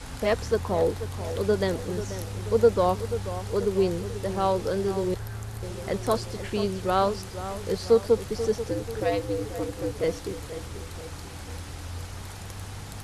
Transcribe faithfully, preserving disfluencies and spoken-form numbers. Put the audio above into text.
Perhaps the cold, or the dampness, or the dark, or the wind that howled under the wind and tossed the trees, roused a sort of persistent craving for contesting.